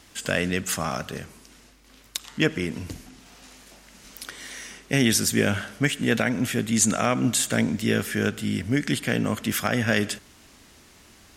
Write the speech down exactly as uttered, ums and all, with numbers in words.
deine Pfade. Wir beten. Herr Jesus, wir möchten dir danken für diesen Abend, danken dir für die Möglichkeit und auch die Freiheit,